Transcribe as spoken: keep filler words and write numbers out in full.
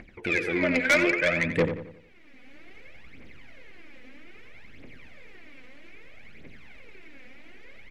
que están manejando realmente.